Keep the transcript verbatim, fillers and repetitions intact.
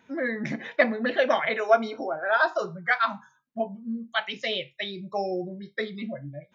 มึงแต่มึงไม่เคยบอกให้รู้ว่ามีผัวแล้วล่าสุดมึงก็เอาผมปฏิเสธตีนโกมึงมีตีนในหัวอยู่ไหน